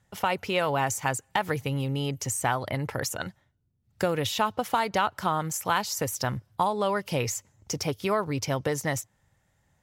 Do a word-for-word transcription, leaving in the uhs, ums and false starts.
Shopify P O S has everything you need to sell in person. Go to shopify.com slash system, all lowercase, to take your retail business.